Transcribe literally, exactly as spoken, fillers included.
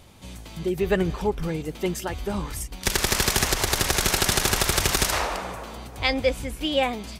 They've even incorporated things like those. And this is the end.